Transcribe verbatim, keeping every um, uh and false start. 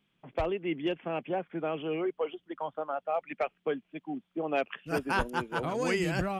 Vous parlez des billets de cent piastres, c'est dangereux, et pas juste les consommateurs, puis les partis politiques aussi. On a appris ça des derniers jours. Ah oui, hein?